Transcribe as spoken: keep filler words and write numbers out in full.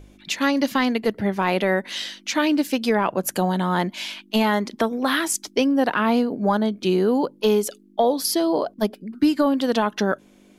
trying to find a good provider, trying to figure out what's going on. And the last thing that I want to do is also like be going to the doctor